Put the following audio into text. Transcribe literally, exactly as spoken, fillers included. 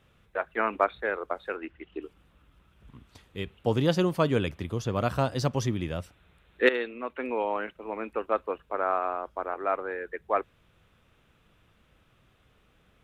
va a ser va a ser difícil. Eh, ¿Podría ser un fallo eléctrico? ¿Se baraja esa posibilidad? Eh, no tengo en estos momentos datos para, para hablar de, de cuál